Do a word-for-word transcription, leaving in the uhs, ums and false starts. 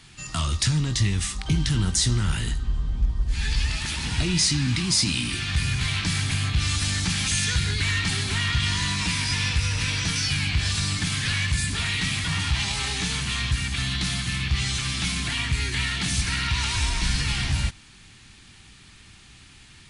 Alternative International. A C D C.